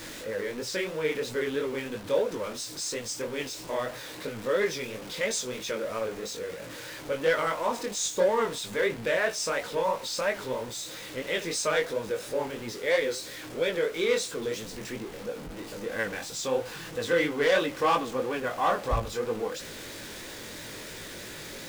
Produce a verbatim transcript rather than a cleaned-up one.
area. In the same way, there's very little wind in the doldrums, since the winds are converging and canceling each other out of this area. But there are often storms, very bad cyclone, cyclones and anticyclones that form in these areas when there is collisions between the, the, the air masses. So there's very rarely problems, but when there are problems, they're the worst.